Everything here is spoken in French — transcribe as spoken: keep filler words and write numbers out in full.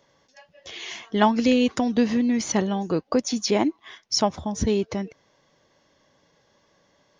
L'anglais étant devenu sa langue quotidienne, son français est intégré.